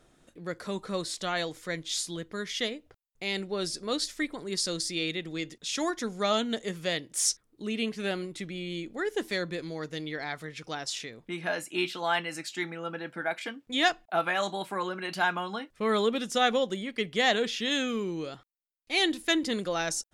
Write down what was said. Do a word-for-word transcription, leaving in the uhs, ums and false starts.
Rococo-style French slipper shape, and was most frequently associated with short-run events, leading to them to be worth a fair bit more than your average glass shoe. Because each line is extremely limited production? Yep. Available for a limited time only? For a limited time only, you could get a shoe! And Fenton glass